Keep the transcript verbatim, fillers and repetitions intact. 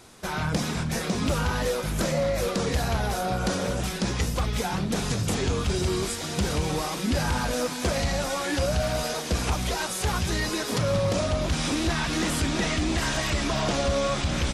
Am I a failure? If I've got nothing to lose, no, I'm not a failure. I've got something to prove. I'm not listening, not anymore.